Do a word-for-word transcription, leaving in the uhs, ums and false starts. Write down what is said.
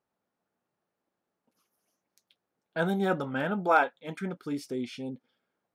And then you have the Man in Black entering the police station,